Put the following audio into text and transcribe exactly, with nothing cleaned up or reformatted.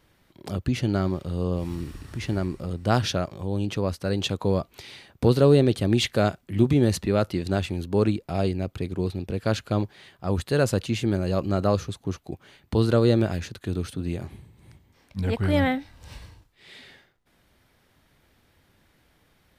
Píše nám, um, píše nám Dáša Holničová Starenčaková. Pozdravujeme ťa, Miška, ľubíme spievať v našom zbori aj napriek rôznym prekážkam a už teraz sa tešíme na, na ďalšiu skúšku. Pozdravujeme aj všetkých do štúdia. Ďakujeme. Ďakujeme.